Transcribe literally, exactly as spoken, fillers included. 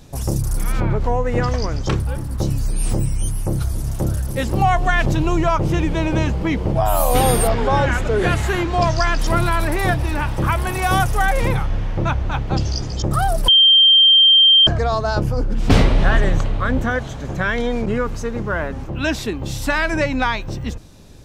Look, all the young ones. It's more rats in New York City than it is people. Wow, oh, the monster. Y'all see more rats run out of here than how many of us right here? Oh, look at all that food. That is untouched Italian New York City bread. Listen, Saturday nights is